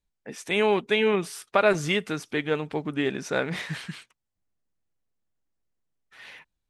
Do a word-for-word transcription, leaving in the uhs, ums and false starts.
Mas tem, o, tem os parasitas pegando um pouco dele, sabe?